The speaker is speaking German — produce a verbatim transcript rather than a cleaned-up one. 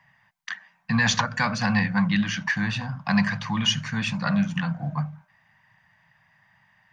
In der Stadt gab es eine evangelische Kirche, eine katholische Kirche und eine Synagoge.